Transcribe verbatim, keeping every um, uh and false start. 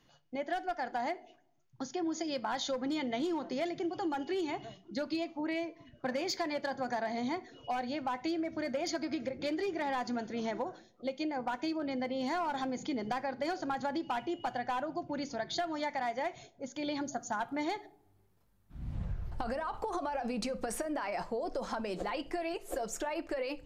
नेतृत्व करता है उसके मुंह से ये बात शोभनीय नहीं होती है, लेकिन वो तो मंत्री हैं जो कि एक पूरे प्रदेश का नेतृत्व कर रहे हैं और ये वाकई में पूरे देश का, क्योंकि केंद्रीय गृह राज्य मंत्री हैं वो, लेकिन वाकई वो निंदनीय है और हम इसकी निंदा करते हैं। और समाजवादी पार्टी पत्रकारों को पूरी सुरक्षा मुहैया कराई जाए, इसके लिए हम सब साथ में हैं। अगर आपको हमारा वीडियो पसंद आया हो तो हमें लाइक करें, सब्सक्राइब करें